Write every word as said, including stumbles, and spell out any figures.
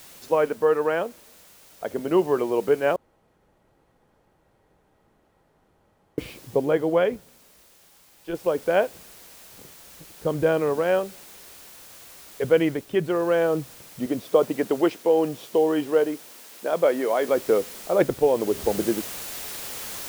Slide the bird around. I can maneuver it a little bit now. Push the leg away, just like that. Come down and around. If any of the kids are around, you can start to get the wishbone stories ready. Now, how about you? I like to I like to pull on the wishbone, but